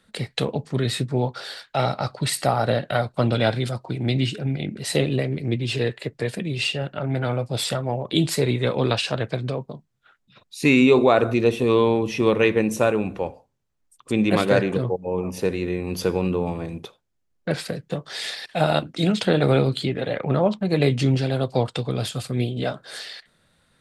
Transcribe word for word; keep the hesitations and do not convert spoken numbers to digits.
pacchetto oppure si può a- acquistare eh, quando le arriva qui. Mi dice- mi- se lei mi mi dice che preferisce, almeno lo possiamo inserire o lasciare per dopo. Sì, io guardi, le- ci ci vorrei pensare un po', quindi magari lo Perfetto. può inserire in un secondo momento. Perfetto. Eh, inoltre le volevo chiedere, una volta che lei giunge all'aeroporto con la sua famiglia,